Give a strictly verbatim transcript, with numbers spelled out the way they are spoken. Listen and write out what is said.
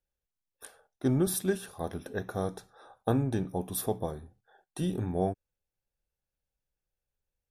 Genüsslich radelt Eckhart an den Autos vorbei, die im Morgen